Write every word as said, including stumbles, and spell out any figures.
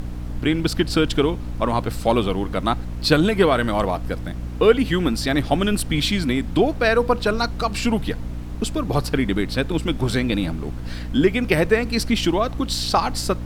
Brain biscuit search करो और वहाँ पे फॉलो ज़रूर करना। चलने के बारे में और बात करते हैं। अर्ली ह्यूमंस यानी होमिनिन स्पीशीज़ ने दो पैरों पर चलना कब शुरू किया, उस पर बहुत सारी डिबेट्स हैं, तो उसमें घुसेंगे नहीं हम लोग। लेकिन कहते हैं कि इसकी शुरुआत कुछ साठ